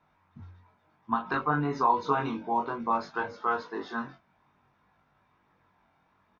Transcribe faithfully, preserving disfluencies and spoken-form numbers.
Mattapan is also an important bus transfer station.